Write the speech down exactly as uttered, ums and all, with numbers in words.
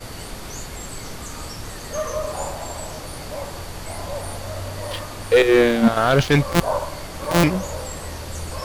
إيه عارف انت